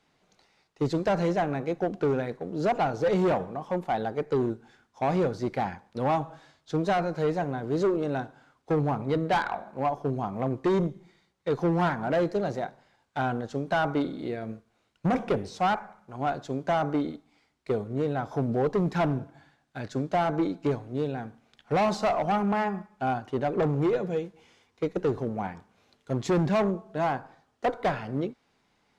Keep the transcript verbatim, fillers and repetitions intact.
Thì chúng ta thấy rằng là cái cụm từ này cũng rất là dễ hiểu, nó không phải là cái từ khó hiểu gì cả, đúng không? Chúng ta thấy rằng là ví dụ như là khủng hoảng nhân đạo, đúng không? Khủng hoảng lòng tin. Cái khủng hoảng ở đây tức là gì ạ? À, là chúng ta bị uh, mất kiểm soát, đúng không ạ? Chúng ta bị kiểu như là khủng bố tinh thần, à, chúng ta bị kiểu như là lo sợ, hoang mang, à, thì nó đồng nghĩa với cái cái từ khủng hoảng. Còn truyền thông đó là tất cả những